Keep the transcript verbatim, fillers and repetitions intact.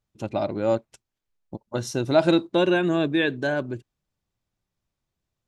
بتاعت العربيات. بس في الاخر اضطر يعني هو يبيع الذهب